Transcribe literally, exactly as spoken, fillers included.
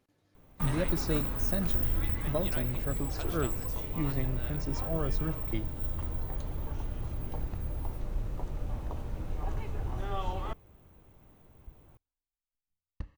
In the episode "Ascension", Vultan travels to Earth using Princess Aura's Rift Key.